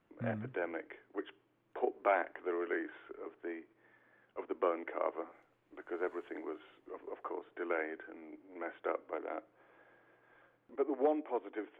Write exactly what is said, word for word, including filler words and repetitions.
mm. epidemic, which put back the release of the of the bone carver, because everything was, of, of course, delayed and messed up by that. But the one positive